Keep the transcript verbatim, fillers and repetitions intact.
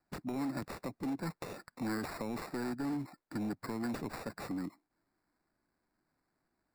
Born at Stoppenbeck, near Salzwedel, in the province of Saxony.